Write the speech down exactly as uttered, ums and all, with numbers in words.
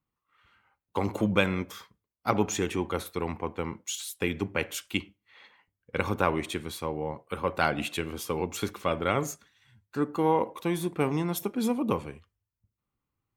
konkubent albo przyjaciółka, z którą potem z tej dupeczki rechotałyście wesoło, rechotaliście wesoło przez kwadrans, tylko ktoś zupełnie na stopie zawodowej.